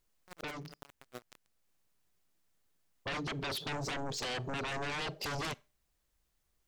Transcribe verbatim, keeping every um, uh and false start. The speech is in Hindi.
और जब बचपन से हम साथ में रहने वाली चीजें